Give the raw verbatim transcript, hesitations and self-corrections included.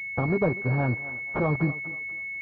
tám mươi bảy cửa hàng Hoàng Vinh